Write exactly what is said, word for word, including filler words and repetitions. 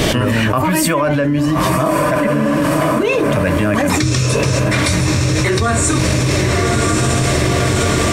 En plus, il y aura de la musique. Hein, oui. Ça va être bien.